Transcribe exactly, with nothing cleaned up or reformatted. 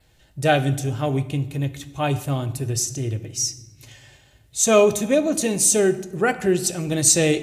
dive into how we can connect Python to this database. So to be able to insert records, I'm going to say